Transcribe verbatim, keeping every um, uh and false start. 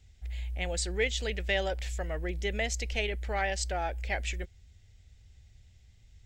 and was originally developed from a redomesticated pariah stock captured in